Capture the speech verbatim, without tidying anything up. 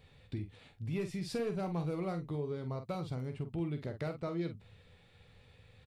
dieciséis damas de blanco de Matanza han hecho pública carta abierta